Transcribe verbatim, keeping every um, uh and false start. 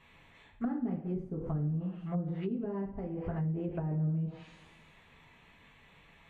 من مگه سوفانی، مجری و تهیه کننده برنامه